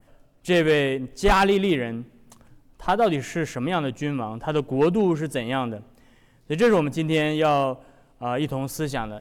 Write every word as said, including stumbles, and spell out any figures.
这位加利利人，他到底是什么样的君王？他的国度是怎样的？所以这是我们今天要啊、呃、一同思想的。